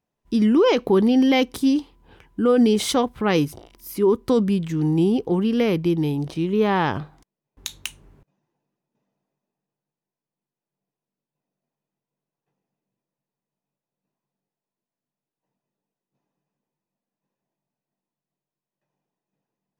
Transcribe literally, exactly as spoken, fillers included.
Ìlú Èkó ní Lekki ló ní Shoprite tí ó tóbi jù ní orílẹ̀-èdè Nàìjíríà.